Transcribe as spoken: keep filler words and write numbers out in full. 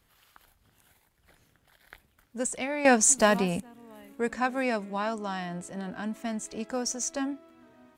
This area of study, recovery of wild lions in an unfenced ecosystem,